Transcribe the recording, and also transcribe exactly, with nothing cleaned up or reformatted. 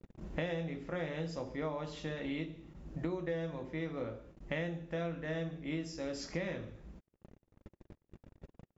and if friends of yours share it, do them a favor and tell them it's a scam.